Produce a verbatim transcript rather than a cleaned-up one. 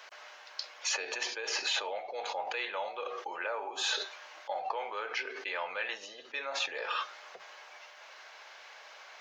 Cette espèce se rencontre en Thaïlande, au Laos, en Cambodge et en Malaisie péninsulaire.